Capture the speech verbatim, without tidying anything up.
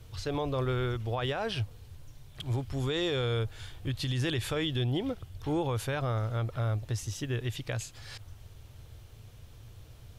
Forcément, dans le broyage, vous pouvez euh, utiliser les feuilles de Nîmes pour faire un, un, un pesticide efficace.